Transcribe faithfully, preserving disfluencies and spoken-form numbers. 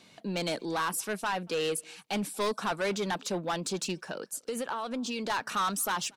minute lasts for five days and full coverage in up to one to two coats. Visit olive and june dot com slash